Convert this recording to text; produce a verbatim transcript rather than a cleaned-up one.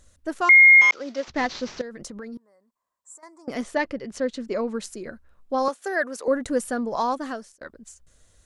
The father immediately dispatched a servant to bring him in, sending a second in search of the overseer, while a third was ordered to assemble all the house servants.